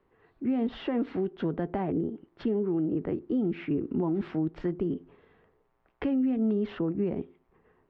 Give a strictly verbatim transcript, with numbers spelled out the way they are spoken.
愿顺服主的带领，进入你的应许蒙福之地，更愿你所愿